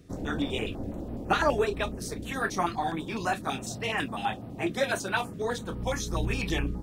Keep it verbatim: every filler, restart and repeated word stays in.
thirty-eight. That'll wake up the Securitron army you left on standby and give us enough force to push the Legion